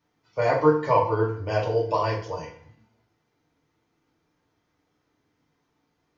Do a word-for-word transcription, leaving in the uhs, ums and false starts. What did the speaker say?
Fabric-covered metal biplane.